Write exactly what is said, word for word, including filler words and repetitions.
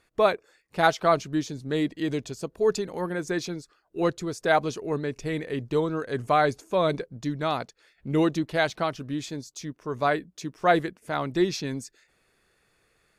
but cash contributions made either to supporting organizations or to establish or maintain a donor-advised fund do not, nor do cash contributions to provide to private foundations